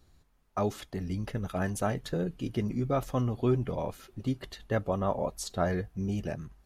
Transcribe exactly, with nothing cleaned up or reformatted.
Auf der linken Rheinseite gegenüber von Rhöndorf liegt der Bonner Ortsteil Melem.